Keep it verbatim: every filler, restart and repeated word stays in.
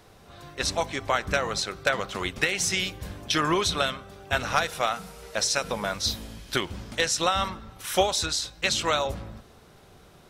is occupied territory. They see Jerusalem and Haifa as settlements too. Islam forces Israel